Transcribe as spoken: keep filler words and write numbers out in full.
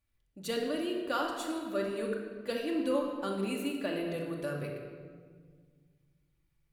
جنوری کاہ چھُ ؤرۍ یُک کٔہِم دۄہ انگریزی کیلنڈر مُطٲبِق۔